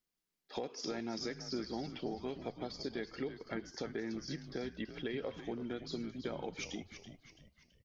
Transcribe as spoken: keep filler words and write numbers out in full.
Trotz seiner sechs Saisontore verpasste der Klub als Tabellensiebter die Play-off-Runde zum Wiederaufstieg.